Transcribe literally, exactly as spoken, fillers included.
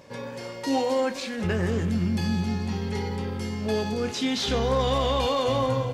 我只能默默接受。